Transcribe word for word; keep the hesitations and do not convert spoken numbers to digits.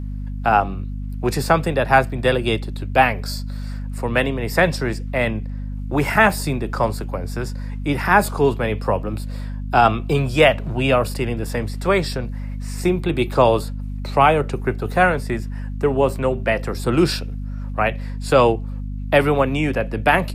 um, which is something that has been delegated to banks for many, many centuries. And we have seen the consequences. It has caused many problems. Um, and yet we are still in the same situation simply because prior to cryptocurrencies, there was no better solution, right? So everyone knew that the banking